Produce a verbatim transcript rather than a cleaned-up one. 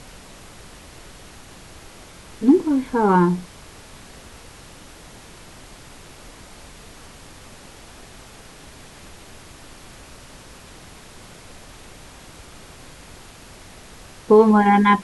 Nunca ouvi falar. Pô, morar na